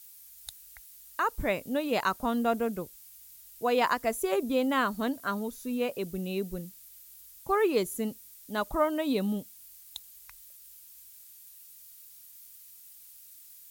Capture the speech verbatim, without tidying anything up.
Aprɛ no yɛ akɔndɔdodo. Wɔyɛ akɛse ebien a hɔn ahosu yɛ ebunebun. Kor yɛ sin, na kor no yɛ mu.